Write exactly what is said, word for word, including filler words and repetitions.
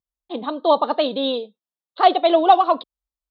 เห็นทำตัวปกติดีใครจะไปรู้แล้วว่าเขา